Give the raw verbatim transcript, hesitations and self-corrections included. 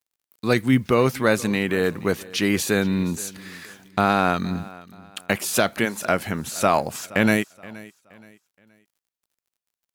like we both resonated with Jason's um, acceptance of himself. And I,